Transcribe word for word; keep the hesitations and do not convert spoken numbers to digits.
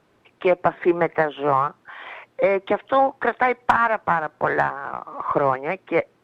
και επαφή με τα ζώα. Ε, και αυτό κρατάει πάρα πάρα πολλά χρόνια και